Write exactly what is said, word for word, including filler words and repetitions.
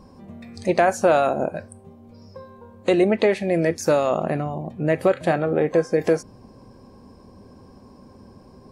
it has uh, a limitation in its uh, you know network channel. It is it is